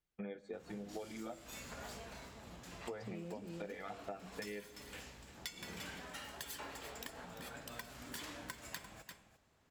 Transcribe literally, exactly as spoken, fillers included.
Universidad Simón Bolívar, pues sí, encontré sí. bastante